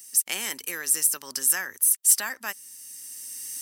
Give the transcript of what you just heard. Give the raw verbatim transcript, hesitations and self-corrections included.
and irresistible desserts. Start by